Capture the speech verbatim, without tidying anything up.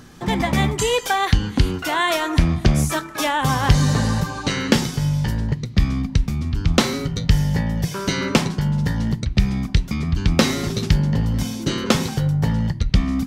Magandaan di pa kayang sakyan.